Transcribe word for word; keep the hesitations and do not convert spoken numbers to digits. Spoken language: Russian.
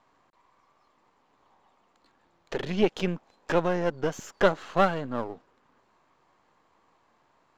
Трекинговая доска Final.